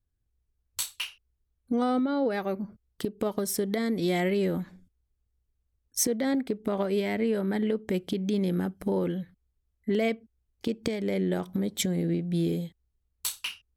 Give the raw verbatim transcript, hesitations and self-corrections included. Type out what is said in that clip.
Ngo ma oweko kipoko Sudan i aryo. Sudan kipoko i aryo ma lubbe ki dini mapol, leb ki telle lok me cung i wi biye.